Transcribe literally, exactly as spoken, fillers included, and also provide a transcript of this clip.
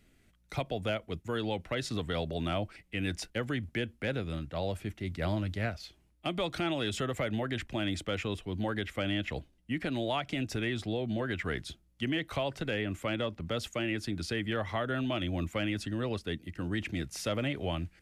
Couple that with very low prices available now, and it's every bit better than one dollar fifty a gallon of gas. I'm Bill Connolly, a certified mortgage planning specialist with Mortgage Financial. You can lock in today's low mortgage rates. Give me a call today and find out the best financing to save your hard-earned money when financing real estate. You can reach me at seven eight one,